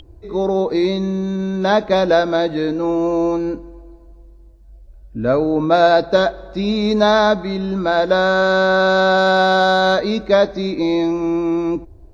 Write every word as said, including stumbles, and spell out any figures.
إنك لمجنون لو ما تأتينا بالملائكة إن